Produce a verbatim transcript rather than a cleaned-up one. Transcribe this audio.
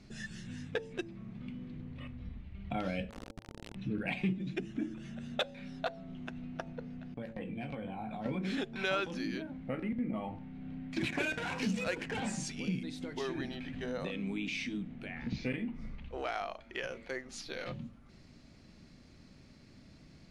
All right. You're right. Wait, no, we're not, are we? No, How dude. How do you know? Because I can see where shooting? we need to go. Then we shoot back. See? Wow. Yeah, thanks, Joe.